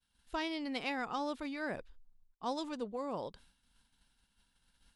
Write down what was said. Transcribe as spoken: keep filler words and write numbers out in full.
Find it in the air all over Europe, all over the world.